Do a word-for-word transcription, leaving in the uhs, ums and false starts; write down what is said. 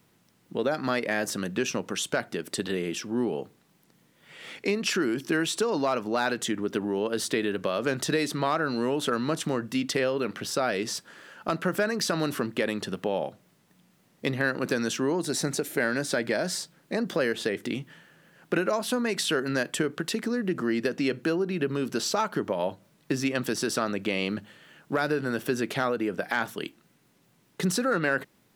Well, that might add some additional perspective to today's rule. In truth, there is still a lot of latitude with the rule as stated above, and today's modern rules are much more detailed and precise on preventing someone from getting to the ball. Inherent within this rule is a sense of fairness, I guess, and player safety, but it also makes certain that to a particular degree that the ability to move the soccer ball is the emphasis on the game rather than the physicality of the athlete. Consider American